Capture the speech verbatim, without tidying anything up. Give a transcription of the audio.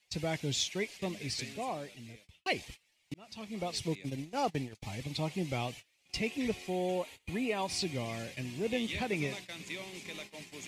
tobacco straight from a cigar in the pipe. I'm not talking about smoking the nub in your pipe. I'm talking about taking the full three-ounce cigar and ribbon cutting it